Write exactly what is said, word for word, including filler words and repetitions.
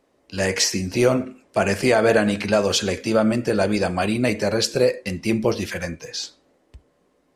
La extinción parecía haber aniquilado selectivamente la vida marina y terrestre en tiempos diferentes.